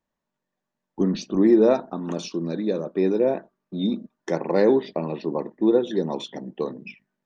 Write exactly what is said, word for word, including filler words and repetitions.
Construïda amb maçoneria de pedra i carreus en les obertures i en els cantons.